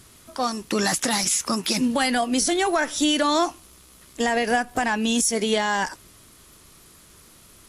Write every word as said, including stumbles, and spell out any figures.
Con tú las traes, ¿con quién? Bueno, mi sueño guajiro, la verdad para mí sería